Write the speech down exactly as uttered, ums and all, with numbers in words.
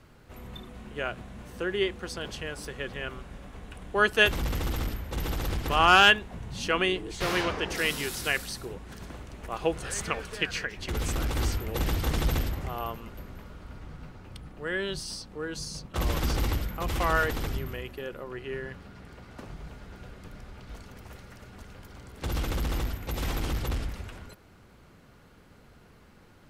You got thirty-eight percent chance to hit him. Worth it. Come on. Show me, show me what they trained you at sniper school. Well, I hope that's not what they trained you at sniper school. Um, where's, where's, oh, how far can you make it over here?